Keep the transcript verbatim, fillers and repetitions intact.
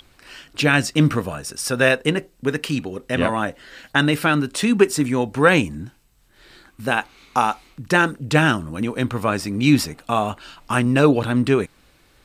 jazz improvisers. So they're in a, with a keyboard, M R I, yep. and they found the two bits of your brain that are damped down when you're improvising music are, I know what I'm doing.